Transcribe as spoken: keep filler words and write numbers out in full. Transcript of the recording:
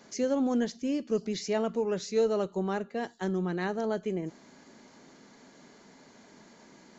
L'acció del monestir propicià la població de la comarca anomenada la Tinença.